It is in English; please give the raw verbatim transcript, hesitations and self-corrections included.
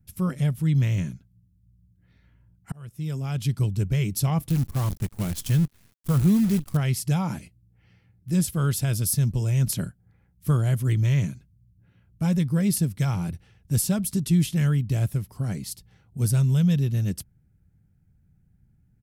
for every man. Our theological debates often prompt the question, for whom did Christ die? This verse has a simple answer, for every man. By the grace of God, the substitutionary death of Christ was unlimited in its